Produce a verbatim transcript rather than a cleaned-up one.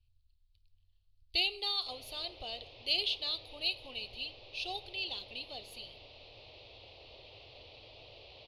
તેમના અવસાન પર દેશના ખૂણે ખૂણેથી શોકની લાગણી વરસી.